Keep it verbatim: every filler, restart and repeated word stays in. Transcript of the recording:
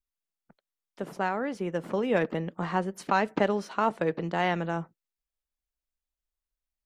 The flower is either fully open or has its five petals half-open diameter.